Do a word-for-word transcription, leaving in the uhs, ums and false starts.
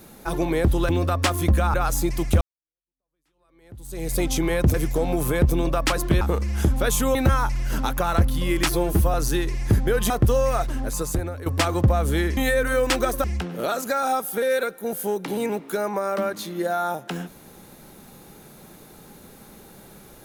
Argumento, não dá pra ficar assim, tu quer. Sem ressentimento, leve como o vento, não dá pra esperar. Fecha o na a cara que eles vão fazer. Meu dia à toa, essa cena eu pago pra ver. Dinheiro eu não gasto. As garrafeiras com foguinho no camarote, ah.